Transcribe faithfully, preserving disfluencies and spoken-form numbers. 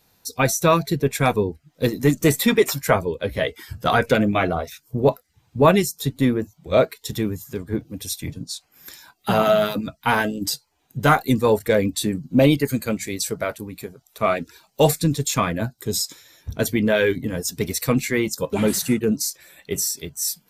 I started the travel. Uh, there's, there's two bits of travel, okay, that I've done in my life. What one is to do with work, to do with the recruitment of students, um, and that involved going to many different countries for about a week at a time, often to China, because as we know, you know, it's the biggest country, it's got the yes. most students, it's it's